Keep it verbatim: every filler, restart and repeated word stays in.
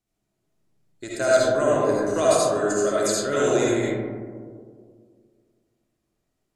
It has grown and prospered from its early